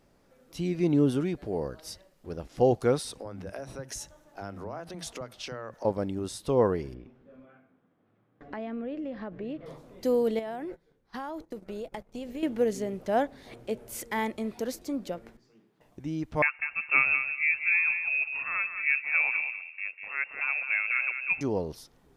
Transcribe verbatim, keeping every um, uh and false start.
T V news reports with a focus on the ethics and writing structure of a news story. I am really happy to learn how to be a T V presenter. It's an interesting job. The individuals